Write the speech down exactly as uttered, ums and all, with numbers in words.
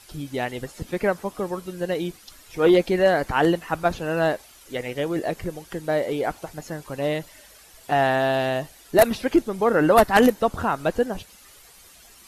اكيد يعني. بس الفكره بفكر برضو ان انا ايه شويه كده اتعلم حبه، عشان انا يعني غاوي الاكل. ممكن بقى ايه افتح مثلا قناه آه لا مش فكره من بره، اللي هو اتعلم طبخ عامه، عشان